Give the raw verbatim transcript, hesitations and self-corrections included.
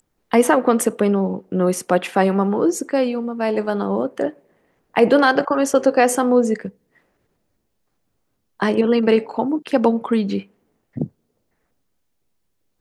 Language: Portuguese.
Aí sabe quando você põe no, no Spotify uma música e uma vai levando a outra? Aí do nada começou a tocar essa música. Aí eu lembrei como que é bom Creed.